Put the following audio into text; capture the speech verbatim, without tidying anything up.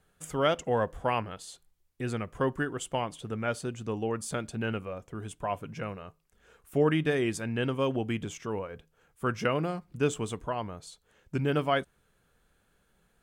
threat or a promise is an appropriate response to the message the Lord sent to Nineveh through his prophet Jonah. Forty days and Nineveh will be destroyed. For Jonah, this was a promise. The Ninevites